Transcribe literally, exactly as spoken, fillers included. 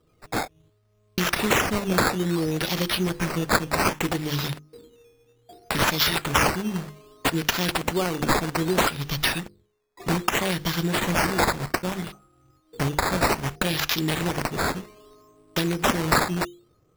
Il conçoit ainsi le monde avec une apparente simplicité de moyens. Il s'agit ainsi, le trait de doigt ou le sol de l'eau sur le papier, d'un trait apparemment choisi sur la toile, d'un trait sur la terre qu'il m'a avec le feu, d'un objet ainsi